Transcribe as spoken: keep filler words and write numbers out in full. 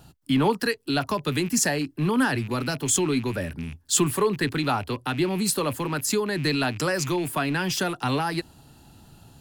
Inoltre, la COP ventisei non ha riguardato solo i governi. Sul fronte privato abbiamo visto la formazione della Glasgow Financial Alliance